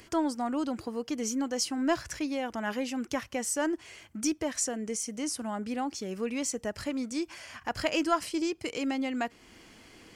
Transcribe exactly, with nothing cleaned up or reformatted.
intenses dans l'Aude ont provoqué des inondations meurtrières dans la région de Carcassonne. Dix personnes décédées selon un bilan qui a évolué cet après-midi. Après Édouard Philippe, Emmanuel Macron.